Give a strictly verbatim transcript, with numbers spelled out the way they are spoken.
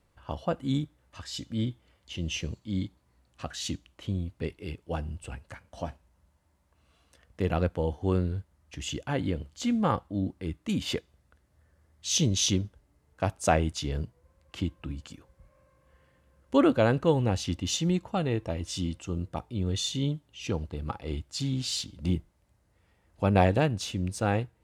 学法医、学习医，亲像伊学习天白的完全同款。第六个部分就是爱用即马有的知识、信心甲才情去追求。保罗甲咱讲，若是伫什么款的代志存别样的心，上帝嘛会指示恁。原来咱深知